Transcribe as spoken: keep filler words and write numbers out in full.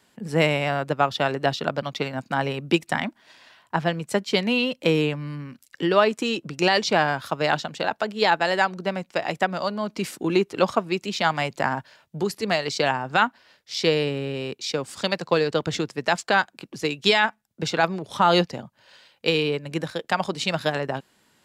זה הדבר שהלידה של הבנות שלי נתנה לי ביג טיים, אבל מצד שני, לא הייתי, בגלל שהחוויה שם של הפגיעה, והלידה המוקדמת הייתה מאוד מאוד תפעולית, לא חוויתי שם את הבוסטים האלה של האהבה, ש... שהופכים את הכל ליותר פשוט, ודווקא זה הגיע בשלב מאוחר יותר, נגיד אחרי, כמה חודשים אחרי הלידה.